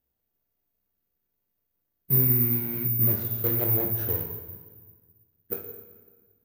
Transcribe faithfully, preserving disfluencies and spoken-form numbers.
Mm, me suena mucho.